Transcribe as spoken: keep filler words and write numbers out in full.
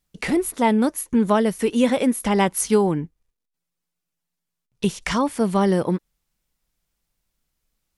Die Künstler nutzten Wolle für ihre Installation. Ich kaufe Wolle, um